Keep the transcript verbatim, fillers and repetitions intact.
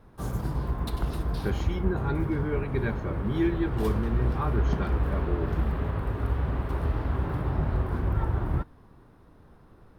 Verschiedene Angehörige der Familie wurden in den Adelsstand erhoben.